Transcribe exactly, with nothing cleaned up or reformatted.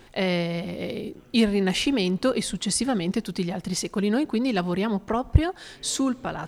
eh, il Rinascimento e successivamente tutti gli altri secoli. Noi quindi lavoriamo proprio sul Palazzo